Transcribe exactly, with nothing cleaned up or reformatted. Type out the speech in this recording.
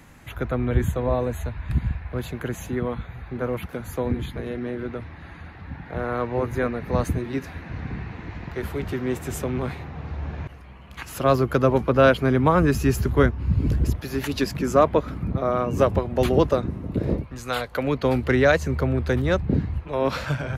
Там нарисовалась, очень красиво, дорожка солнечная, я имею в виду. Обалденно, классный вид, кайфуйте вместе со мной. Сразу, когда попадаешь на Лиман, здесь есть такой специфический запах, запах болота. Не знаю, кому-то он приятен, кому-то нет, но